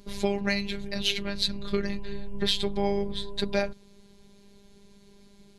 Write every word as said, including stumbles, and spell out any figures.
a full range of instruments including crystal bowls, Tibet